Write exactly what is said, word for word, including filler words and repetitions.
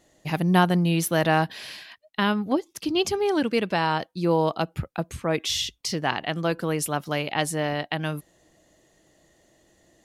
You have another newsletter. Um, what can you tell me a little bit about your ap- approach to that and Locally is Lovely as a an a